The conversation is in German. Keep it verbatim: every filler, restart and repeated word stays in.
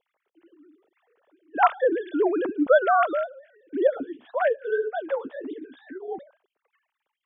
Nach der Mission in Übernahme wären die Zweifel an der Unternehmensführung.